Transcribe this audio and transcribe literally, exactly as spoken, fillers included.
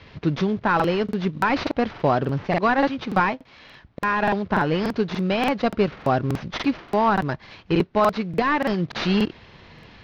de um talento de baixa performance. Agora a gente vai para um talento de média performance. De que forma ele pode garantir